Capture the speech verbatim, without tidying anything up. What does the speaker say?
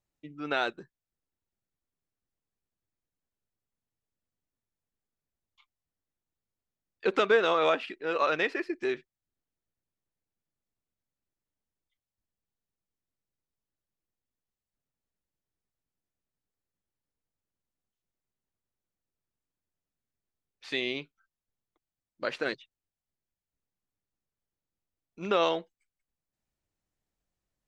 E do nada. Eu também não, eu acho que. Eu, eu nem sei se teve. Sim, bastante. Não.